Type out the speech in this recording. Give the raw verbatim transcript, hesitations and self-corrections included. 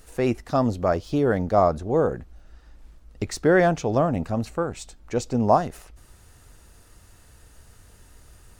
faith comes by hearing God's Word, experiential learning comes first, just in life.